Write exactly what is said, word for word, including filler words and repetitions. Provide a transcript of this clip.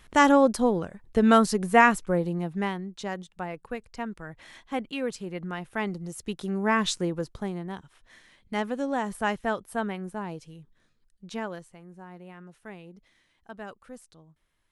That old Toller, the most exasperating of men, judged by a quick temper, had irritated my friend into speaking rashly was plain enough. Nevertheless, I felt some anxiety, jealous anxiety, I'm afraid, about Cristel.